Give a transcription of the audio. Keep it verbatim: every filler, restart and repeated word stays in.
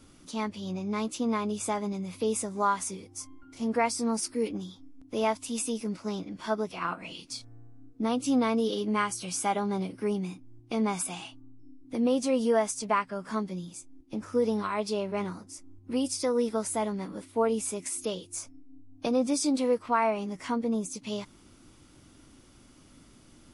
campaign in nineteen ninety-seven in the face of lawsuits, congressional scrutiny, the F T C complaint and public outrage. nineteen ninety-eight Master Settlement Agreement, M S A. The major U S tobacco companies, including R J Reynolds, reached a legal settlement with forty-six states. In addition to requiring the companies to pay